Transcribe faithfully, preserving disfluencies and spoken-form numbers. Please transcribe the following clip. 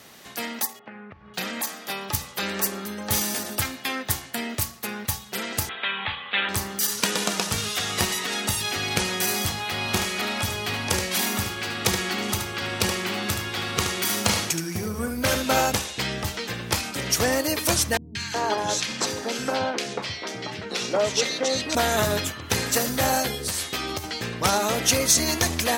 twenty-first night of September, love was changing minds, pretenders, while chasing the clouds.